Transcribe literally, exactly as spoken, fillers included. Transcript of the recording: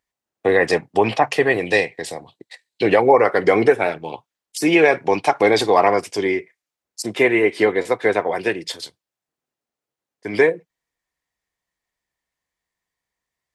거기가 이제 몬탁 캐벤인데 그래서 막 좀 영어로 약간 명대사야. 뭐 "See you at 몬탁." 뭐 이런 식으로 말하면서 둘이 짐 캐리의 기억에서 그 여자가 완전히 잊혀져. 근데